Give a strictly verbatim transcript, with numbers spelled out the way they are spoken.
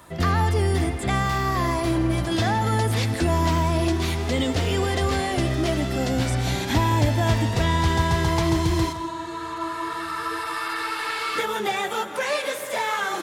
I'll do the time if love was a crime, then we would work miracles high above the ground. They will never break us down.